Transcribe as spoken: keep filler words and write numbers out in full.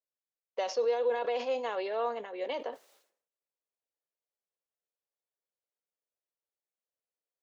¿Te has subido alguna vez en avión, en avioneta?